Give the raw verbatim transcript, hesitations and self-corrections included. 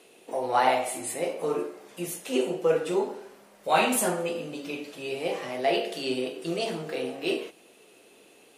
और Y axis है, और इसके ऊपर जो पॉइंट्स हमने इंडिकेट किए हैं, हाईलाइट किए हैं, इन्हें हम कहेंगे